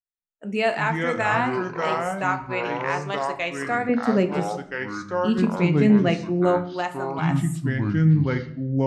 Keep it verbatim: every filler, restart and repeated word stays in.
The after Yeah, that, after I that, stopped grading I as much, like, stopped I grading started to, as like, much, just like I each started to, like, expansion, like, just, like, learn less and start each less. expansion, like, lo